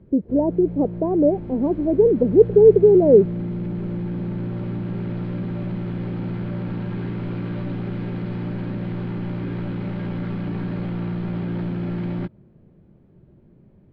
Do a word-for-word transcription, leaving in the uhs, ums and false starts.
पिछला किछ हफ्ता में अहाँक वजन बहुत घटि गेल अछि।